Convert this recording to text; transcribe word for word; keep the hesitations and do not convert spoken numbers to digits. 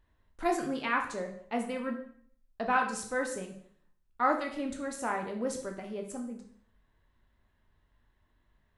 Presently after, as they were about dispersing, Arthur came to her side and whispered that he had something to